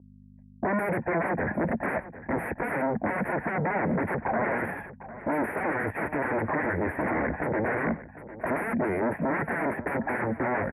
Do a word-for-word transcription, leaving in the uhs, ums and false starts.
We made it together with the test, and spring wasn't so bad, which of course means summer is just around the corner, you see how it's up and down? And that means more time spent outdoors.